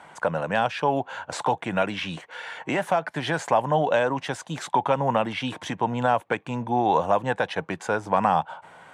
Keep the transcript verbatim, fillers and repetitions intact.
s Kamilem Jášou, skoky na lyžích. Je fakt, že slavnou éru českých skokanů na lyžích připomíná v Pekingu hlavně ta čepice zvaná